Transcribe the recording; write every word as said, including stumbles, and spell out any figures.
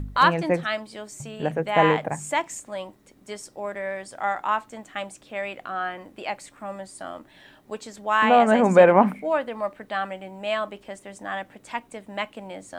Oftentimes you'll see that sex-linked disorders are oftentimes carried on the X chromosome, which is why, no, as no I said before, they're more predominant in male because there's not a protective mechanism